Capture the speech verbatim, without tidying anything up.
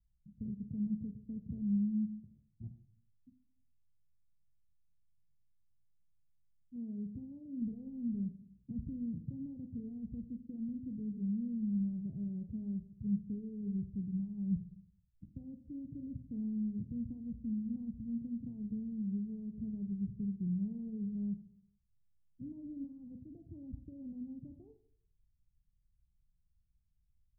Acredito muito que foi pra mim. Foi, tava lembrando, assim, como eu era criança, eu assistia muito desenho, nova, é, aquelas princesas e tudo mais. Então eu tinha aquele sonho, eu pensava assim, nossa, vou encontrar alguém, eu vou casar de vestido de noiva. Imaginava toda aquela cena, né? Que até